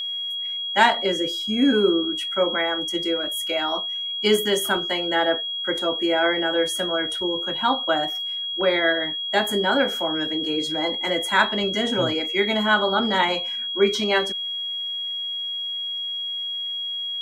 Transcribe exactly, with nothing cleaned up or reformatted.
That is a huge program to do at scale. Is this something that a Protopia or another similar tool could help with, where that's another form of engagement and it's happening digitally? Mm-hmm. If you're going to have alumni reaching out to